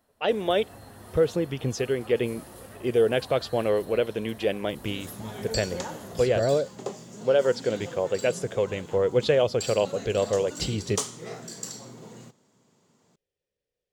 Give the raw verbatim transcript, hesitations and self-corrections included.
I might personally be considering getting either an Xbox One or whatever the new gen might be, depending. But yeah, Scarlet? Whatever it's going to be called. Like, that's the code name for it, which they also showed off a bit of or like teased it.